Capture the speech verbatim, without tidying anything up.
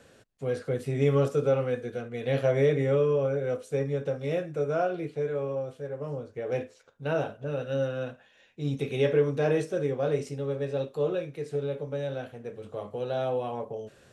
Pues coincidimos totalmente también, ¿eh, Javier? Yo eh, abstemio también, total, y cero, cero, vamos, que a ver, nada, nada, nada, nada. Y te quería preguntar esto, digo, vale, y si no bebes alcohol, ¿en qué suele acompañar la gente? Pues Coca-Cola o agua con